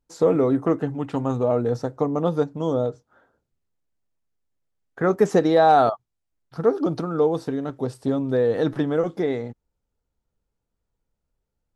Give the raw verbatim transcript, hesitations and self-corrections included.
Solo, yo creo que es mucho más loable, o sea, con manos desnudas. Creo que sería, creo que contra un lobo sería una cuestión de, el primero que,